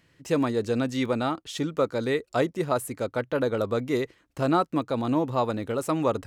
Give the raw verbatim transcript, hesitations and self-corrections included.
ವೈವಿಧ್ಯಮಯ ಜನಜೀವನ, ಶಿಲ್ಪಕಲೆ, ಐತಿಹಾಸಿಕ ಕಟ್ಟಡಗಳ ಬಗ್ಗೆ ಧನಾತ್ಮಕ ಮನೋಭಾವನೆಗಳ ಸಂವರ್ಧನೆ.